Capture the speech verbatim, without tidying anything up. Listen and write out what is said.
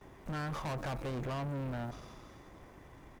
น้าขอกลับไปอีกรอบนึงนะ